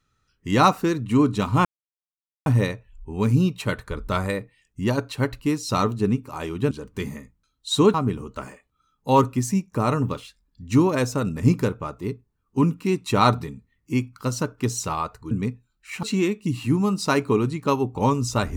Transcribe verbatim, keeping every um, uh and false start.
या फिर जो जहां है वहीं छठ करता है या छठ के सार्वजनिक आयोजन करते हैं सो शामिल होता है। और किसी कारणवश जो ऐसा नहीं कर पाते उनके चार दिन एक कसक के साथ में सोचिए कि ह्यूमन साइकोलॉजी का वो कौन सा